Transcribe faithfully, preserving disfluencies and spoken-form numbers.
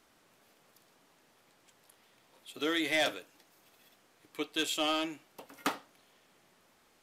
So there you have it. You put this on,